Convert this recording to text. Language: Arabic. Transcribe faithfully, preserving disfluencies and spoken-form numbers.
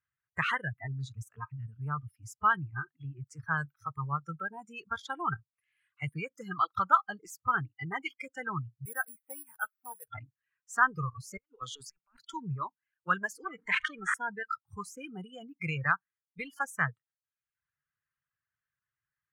تحرك المجلس الأعلى للرياضة في إسبانيا لاتخاذ خطوات ضد نادي برشلونة، حيث يتهم القضاء الإسباني النادي الكتالوني برئيسيه السابقين ساندرو روسيل وجوزيه بارتوميو والمسؤول التحكيم السابق خوسيه ماريا نيغريرا بالفساد